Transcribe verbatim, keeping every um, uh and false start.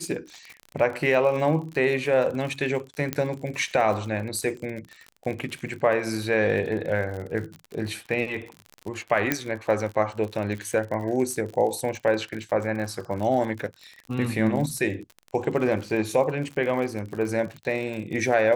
para que ela não esteja, não esteja tentando conquistá-los, né? Não sei com, com que tipo de países é, é, é, eles têm, os países, né, que fazem parte da OTAN ali, que cercam a Rússia, quais são os países que eles fazem aliança econômica, enfim, eu não sei. Porque, por exemplo, só para a gente pegar um exemplo, por exemplo, tem Israel,